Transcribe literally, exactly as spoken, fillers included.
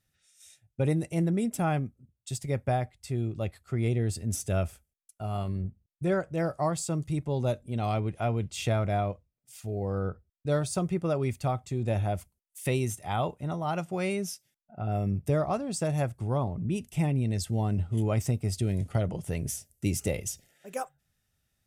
But in the, in the meantime, just to get back to like creators and stuff, um, there there are some people that, you know, I would I would shout out for. There are some people that we've talked to that have phased out in a lot of ways. Um, there are others that have grown. Meat Canyon is one who I think is doing incredible things these days. I got